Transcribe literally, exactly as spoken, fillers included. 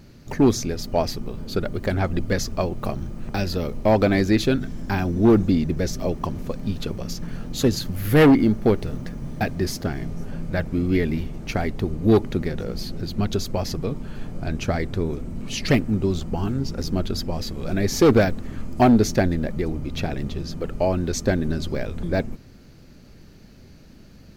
closely as possible so that we can have the best outcome as an organization and would be the best outcome for each of us. So it's very important at this time that we really try to work together as, as much as possible and try to strengthen those bonds as much as possible. And I say that understanding that there will be challenges, but understanding as well that